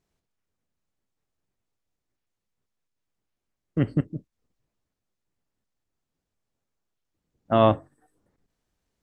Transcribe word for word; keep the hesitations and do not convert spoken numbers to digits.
اه.